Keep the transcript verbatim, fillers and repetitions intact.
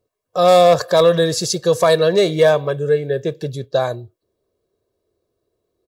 Uh, kalau dari sisi ke finalnya, iya Madura United kejutan.